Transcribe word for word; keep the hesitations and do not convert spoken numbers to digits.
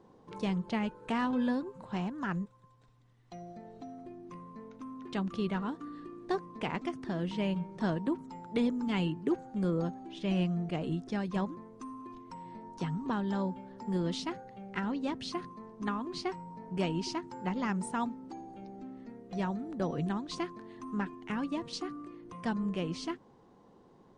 chàng trai cao lớn khỏe mạnh. Trong khi đó, tất cả các thợ rèn, thợ đúc đêm ngày đúc ngựa, rèn gậy cho giống. Chẳng bao lâu, ngựa sắt, áo giáp sắt, nón sắt, gậy sắt đã làm xong. Giống đội nón sắt, mặc áo giáp sắt, cầm gậy sắt,